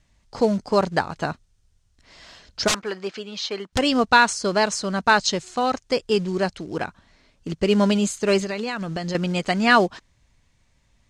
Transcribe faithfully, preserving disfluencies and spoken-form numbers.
concordata. Trump la definisce il primo passo verso una pace forte e duratura. Il primo ministro israeliano Benjamin Netanyahu